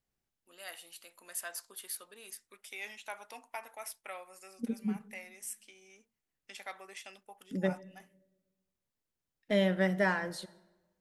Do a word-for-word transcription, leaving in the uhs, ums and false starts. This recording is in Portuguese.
Mulher, a gente tem que começar a discutir sobre isso, porque a gente estava tão ocupada com as provas das outras matérias que a gente acabou deixando um pouco de lado, né? É verdade.